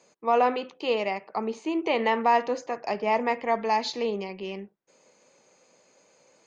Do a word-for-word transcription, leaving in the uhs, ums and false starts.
Valamit kérek, ami szintén nem változtat a gyermekrablás lényegén.